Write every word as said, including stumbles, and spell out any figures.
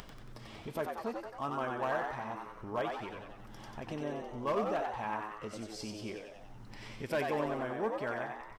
If I click on my wire path right here, I can then load that path as you see here. If I go into my work area,